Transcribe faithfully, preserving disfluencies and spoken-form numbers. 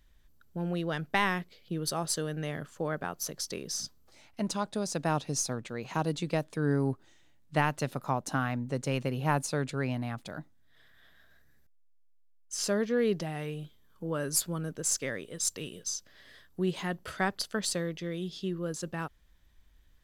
When we went back, he was also in there for about six days. And talk to us about his surgery. How did you get through that difficult time, the day that he had surgery and after? Surgery day was one of the scariest days. We had prepped for surgery. He was about